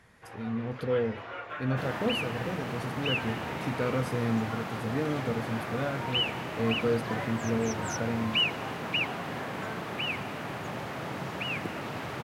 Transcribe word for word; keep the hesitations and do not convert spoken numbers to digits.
en otro, en otra cosa, ¿verdad? Entonces mira que si te ahorras en los boletos de avión, te ahorras en hospedaje, eh, puedes por ejemplo gastar en